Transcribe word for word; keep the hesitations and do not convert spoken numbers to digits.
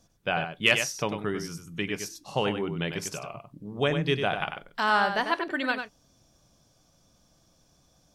that, yes, Tom Cruise is the biggest Hollywood megastar. When did that happen? Uh, that happened pretty much